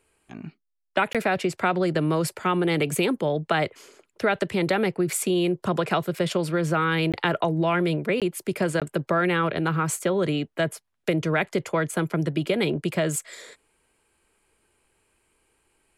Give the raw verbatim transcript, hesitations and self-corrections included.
Doctor Fauci is probably the most prominent example, but throughout the pandemic, we've seen public health officials resign at alarming rates because of the burnout and the hostility that's been directed towards them from the beginning. Because